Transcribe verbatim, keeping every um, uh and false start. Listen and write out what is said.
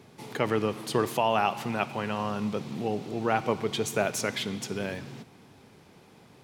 cover the sort of fallout from that point on, but we'll we'll wrap up with just that section today.